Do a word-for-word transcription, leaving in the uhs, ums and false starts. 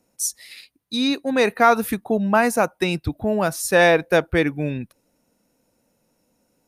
e o mercado ficou mais atento com uma certa pergunta.